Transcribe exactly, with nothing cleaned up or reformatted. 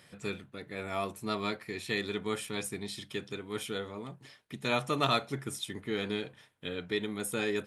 Dur bak hani altına bak, şeyleri boş ver, senin şirketleri boş ver falan. Bir taraftan da haklı kız, çünkü hani e, benim mesela